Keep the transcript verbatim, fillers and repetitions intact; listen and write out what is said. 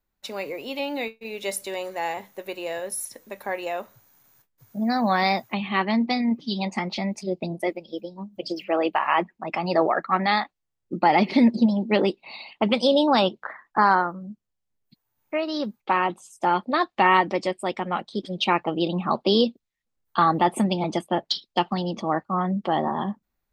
watching what you're eating, or are you just doing the, the videos, the cardio? You know what? I haven't been paying attention to the things I've been eating, which is really bad. Like I need to work on that. But I've been eating really, I've been eating like um pretty bad stuff. Not bad, but just like I'm not keeping track of eating healthy. Um, that's something I just uh, definitely need to work on. But uh,